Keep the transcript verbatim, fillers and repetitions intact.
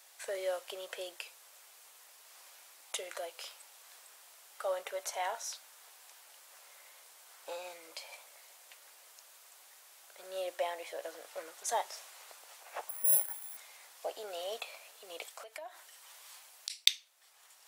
for your guinea pig to like go into its house, and you need a boundary so it doesn't run off the sides. Now, what you need, you need a clicker,